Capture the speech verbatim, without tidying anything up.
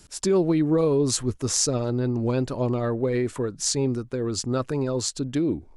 Still we rose with the sun and went on our way, for it seemed that there was nothing else to do.